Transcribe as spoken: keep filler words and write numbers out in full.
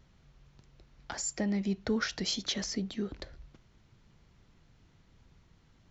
останови то что сейчас идет